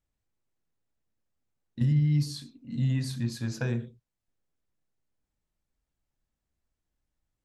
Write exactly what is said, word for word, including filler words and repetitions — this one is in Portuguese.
Isso, isso, isso, isso aí.